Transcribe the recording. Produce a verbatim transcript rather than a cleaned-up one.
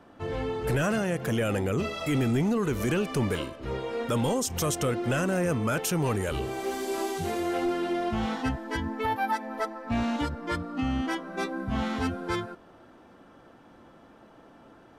ജ്ഞാനായ കല്യാണങ്ങൾ ഇനി നിങ്ങളുടെ വിരൽ തുമ്പിൽ. The most trusted Knanaya matrimonial.